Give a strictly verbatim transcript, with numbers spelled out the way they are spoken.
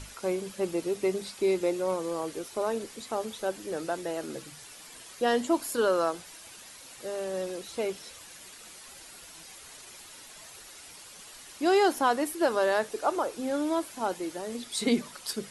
kayınpederi demiş ki Bellona'dan alacağız falan, gitmiş almışlar, bilmiyorum, ben beğenmedim. Yani çok sıradan ee, şey. Yo yo sadesi de var artık ama inanılmaz sadeydi. Hani hiçbir şey yoktu.